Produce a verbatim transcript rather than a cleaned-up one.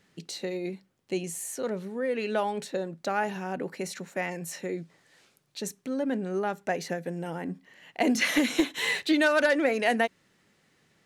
to these sort of really long-term die-hard orchestral fans who just blimmin' love Beethoven nine. And do you know what I mean? And they